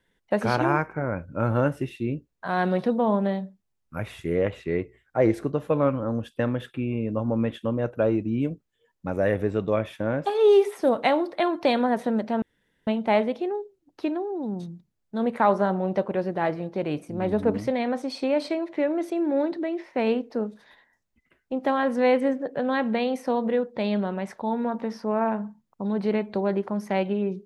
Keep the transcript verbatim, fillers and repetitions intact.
Você assistiu? Caraca, aham, assisti. Ah, muito bom, né? Achei, achei. Ah, isso que eu tô falando. É uns temas que normalmente não me atrairiam, mas aí às vezes eu dou a chance. Isso, é um, é um tema nessa me- também tese que não, que não, não me causa muita curiosidade e interesse. Mas eu fui pro Uhum. cinema assistir e achei um filme, assim, muito bem feito. Então, às vezes, não é bem sobre o tema, mas como a pessoa, como o diretor ali consegue